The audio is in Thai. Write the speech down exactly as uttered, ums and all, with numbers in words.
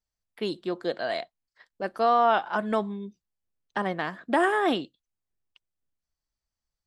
กรีกโยเกิร์ตอะไรอะแล้วก็เอานมอะไรนะ ได้